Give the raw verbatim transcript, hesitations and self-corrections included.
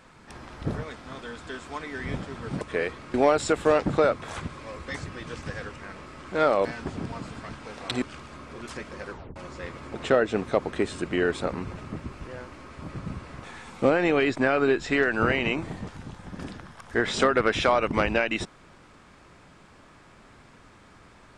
Really? No, there's there's one of your YouTubers. Okay. He wants the front clip. Well, basically just the header panel. No. And he wants the front clip on. He, we'll just take the header panel and save it. We'll charge him a couple cases of beer or something. Yeah. Well, anyways, now that it's here and raining, here's sort of a shot of my ninety.